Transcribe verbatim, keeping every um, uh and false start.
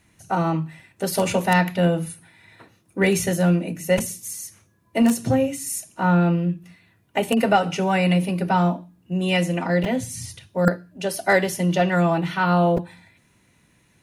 Um, the social fact of racism exists in this place. Um, I think about joy, and I think about me as an artist, or just artists in general, and how